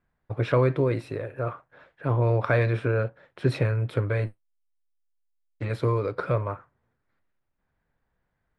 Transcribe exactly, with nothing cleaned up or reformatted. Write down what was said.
会稍微多一些，然后然后还有就是之前准备结所有的课嘛。